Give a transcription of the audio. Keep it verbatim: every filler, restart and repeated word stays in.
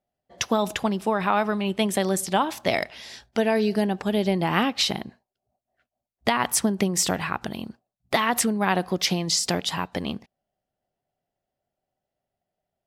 twelve, twenty-four, however many things I listed off there. But are you going to put it into action? That's when things start happening. That's when radical change starts happening.